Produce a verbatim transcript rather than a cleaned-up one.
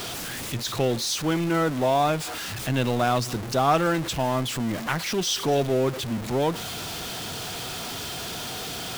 It's called SwimNerd Live, and it allows the data and times from your actual scoreboard to be broad.